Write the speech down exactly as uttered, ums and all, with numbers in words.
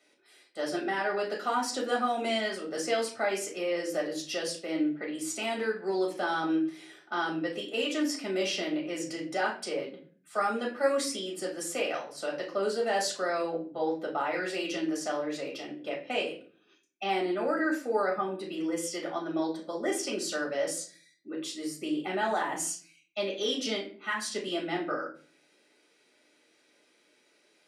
Doesn't matter what the cost of the home is, what the sales price is, that has just been pretty standard rule of thumb. Um, but the agent's commission is deducted from the proceeds of the sale. So at the close of escrow, both the buyer's agent and the seller's agent get paid. And in order for a home to be listed on the multiple listing service, which is the M L S, an agent has to be a member